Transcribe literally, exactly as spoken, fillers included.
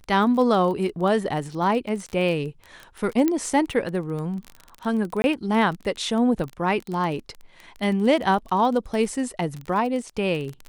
Down below it was as light as day, for in the center of the room hung a great lamp that shone with a bright light, and lit up all the places as bright as day.